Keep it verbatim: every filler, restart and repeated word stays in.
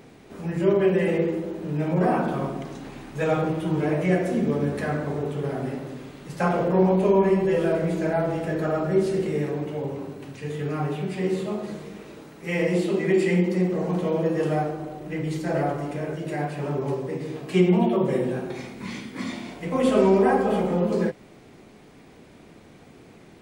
Un giovane innamorato della cultura e attivo nel campo culturale. È stato promotore della rivista araldica calabrese, che ha avuto eccezionale successo, e adesso di recente promotore della rivista araldica di Caccia alla Volpe, che è molto bella. E poi sono onorato soprattutto per